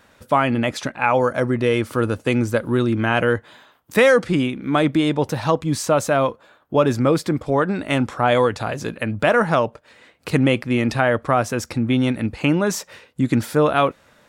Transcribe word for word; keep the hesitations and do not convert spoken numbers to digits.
find an extra hour every day for the things that really matter. Therapy might be able to help you suss out what is most important and prioritize it. And BetterHelp can make the entire process convenient and painless. You can fill out